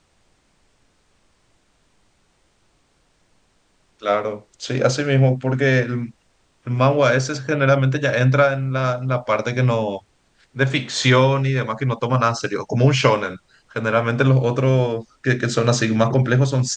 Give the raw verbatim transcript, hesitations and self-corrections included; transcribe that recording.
Claro, sí, así mismo, porque el, el manhwa ese generalmente ya entra en la, en la parte que no, de ficción y demás, que no toma nada en serio, como un shonen. Generalmente los otros que, que son así más complejos son